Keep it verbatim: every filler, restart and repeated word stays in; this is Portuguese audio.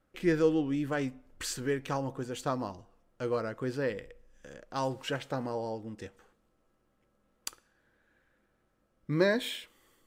que a W W E vai perceber que alguma coisa está mal. Agora, a coisa é, algo já está mal há algum tempo. Mas,